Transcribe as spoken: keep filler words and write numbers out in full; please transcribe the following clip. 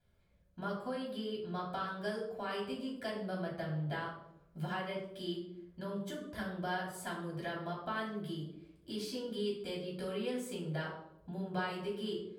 ꯃꯈꯣꯏꯒꯤ ꯃꯄꯥꯡꯒꯜ ꯈ꯭ꯋꯥꯏꯗꯒꯤ ꯀꯟꯕ ꯃꯇꯝꯗ ꯚꯥꯔꯠꯀꯤ ꯅꯣꯡꯆꯨꯞ ꯊꯪꯕ ꯁꯃꯨꯗ꯭ꯔ ꯃꯄꯥꯟꯒꯤ ꯏꯁꯤꯡꯒꯤ ꯇꯦꯔꯤꯇꯣꯔꯤꯌꯜꯁꯤꯡꯗ ꯃꯨꯝꯕꯥꯏꯗꯒꯤ